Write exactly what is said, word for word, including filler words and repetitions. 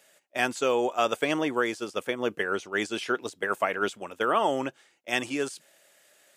And so uh, the family raises, the family of bears raises shirtless bear fighter as one of their own, and he is